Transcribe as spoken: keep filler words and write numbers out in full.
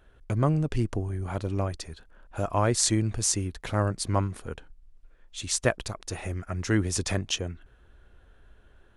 Among the people who had alighted, her eye soon perceived Clarence Mumford. She stepped up to him and drew his attention.